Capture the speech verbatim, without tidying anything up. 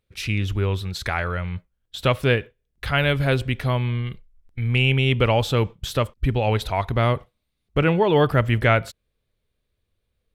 cheese wheels in Skyrim. Stuff that kind of has become memey, but also stuff people always talk about. But in World of Warcraft, you've got